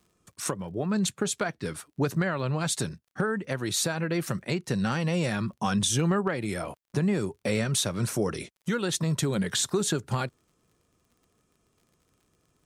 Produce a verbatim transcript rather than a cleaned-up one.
From a Woman's Perspective with Marilyn Weston. Heard every Saturday from eight to nine a.m. on Zoomer Radio, the new A M seven forty. You're listening to an exclusive podcast.